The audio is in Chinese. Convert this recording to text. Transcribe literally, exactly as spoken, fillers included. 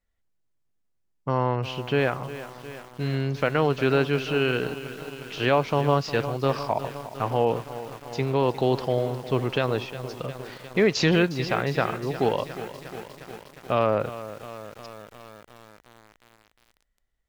嗯，是这样。嗯，反正我觉得就是只要双方协同的好，然后经过沟通做出这样的选择，因为其实你想一想，如果呃